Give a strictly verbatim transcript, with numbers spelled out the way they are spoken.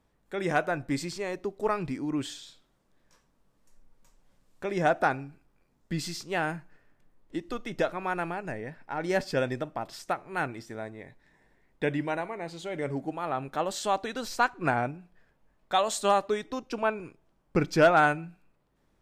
kelihatan bisnisnya itu kurang diurus. Kelihatan bisnisnya itu tidak kemana-mana ya, alias jalan di tempat, stagnan istilahnya. Dan di mana-mana sesuai dengan hukum alam, kalau sesuatu itu stagnan, kalau sesuatu itu cuman berjalan